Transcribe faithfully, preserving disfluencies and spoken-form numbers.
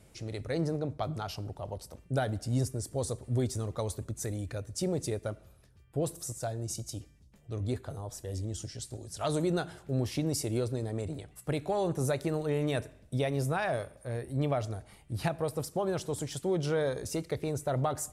мире брендингом под нашим руководством. Да, ведь единственный способ выйти на руководство пиццерии Ката Тимати — это пост в социальной сети. Других каналов связи не существует. Сразу видно, у мужчины серьезные намерения. В прикол он это закинул или нет, я не знаю, э, неважно. Я просто вспомнил, что существует же сеть кофеин Starbucks,